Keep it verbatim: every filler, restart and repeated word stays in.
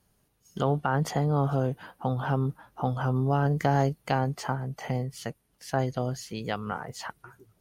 老闆請我去紅磡紅磡灣街間餐廳食西多士飲奶茶